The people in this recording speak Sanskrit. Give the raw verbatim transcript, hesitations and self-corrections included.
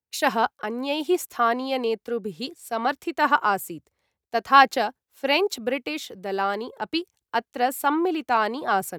पक्षः अन्यैः स्थानीयनेतृभिः समर्थितः आसीत्, तथा च फ्रेञ्च् ब्रिटिश् दलानि अपि अत्र सम्मिलितानि आसन्।